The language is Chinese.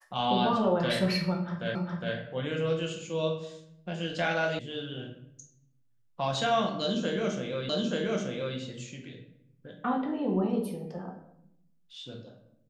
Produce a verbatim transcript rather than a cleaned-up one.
我啊，忘了我要说对什么了。对对，我就说就是说，但是加拿大的是好像冷水热水也有冷水热水也有一些区别。对，啊，对，我也觉得。是的。